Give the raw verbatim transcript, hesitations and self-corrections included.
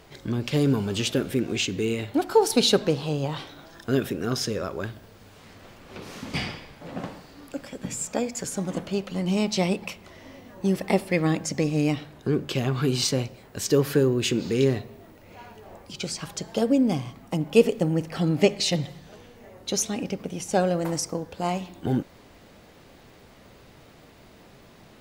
I'm okay, Mum. I just don't think we should be here. Of course we should be here. I don't think they'll see it that way. Look at the state of some of the people in here, Jake. You've every right to be here. I don't care what you say. I still feel we shouldn't be here. You just have to go in there and give it them with conviction. Just like you did with your solo in the school play. Mum...